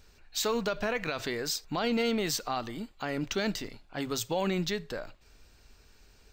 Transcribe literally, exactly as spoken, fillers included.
So the paragraph is, my name is Ali, I am twenty. I was born in Jeddah.